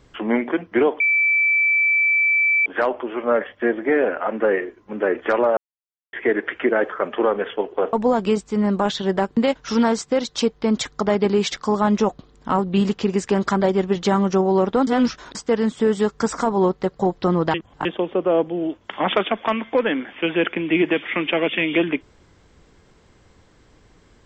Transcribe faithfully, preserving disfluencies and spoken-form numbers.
мүмкүн, бирок жалпы журналисттерге андай мындай жала тескери пикир айткан туура эмес болуп калат. Була гезитинин баш редакторунда журналисттер четтен чыккыдай деле иш кылган жок. Ал бийлик киргизген кандайдыр бир жаңы жоболордон журналисттердин сөзү кыска болот деп кооптонууда. Эс болсо да бул аша чапкандык го дейм. Сөз эркиндиги деп ушунчага чейин келдик.